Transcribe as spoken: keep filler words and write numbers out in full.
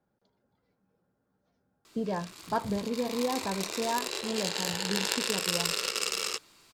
Tira, bat berri-berria eta bestea, nola esan, birziklatua.